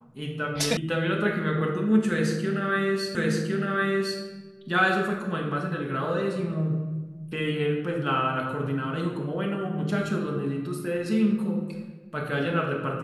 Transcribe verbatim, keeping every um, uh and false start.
Y también, y también otra que me acuerdo mucho es que una vez, es que una vez, ya eso fue como en- más en el grado décimo, que pues la, la coordinadora dijo como, bueno, muchachos, los necesito ustedes cinco para que vayan a repartir